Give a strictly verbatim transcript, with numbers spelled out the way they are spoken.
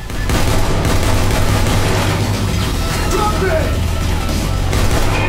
Drop it!